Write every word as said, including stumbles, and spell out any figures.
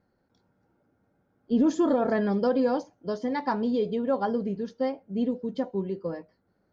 Iruzur horren ondorioz, dozenaka milioi euro galdu dituzte diru-kutxa publikoek.